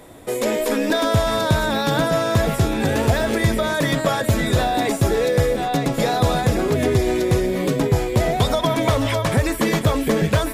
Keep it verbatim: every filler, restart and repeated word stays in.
Tonight, everybody party like say, yeah, I know it. Bang bang bang, Hennessy come, dance.